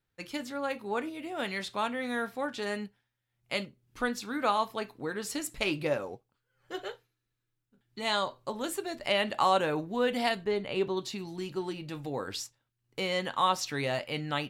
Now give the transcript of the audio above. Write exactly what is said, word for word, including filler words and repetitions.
The kids are like, what are you doing? You're squandering our fortune. And Prince Rudolph, like, where does his pay go? Now, Elizabeth and Otto would have been able to legally divorce in Austria in